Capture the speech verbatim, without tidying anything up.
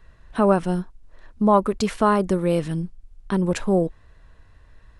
However, Margaret defied the raven and would hope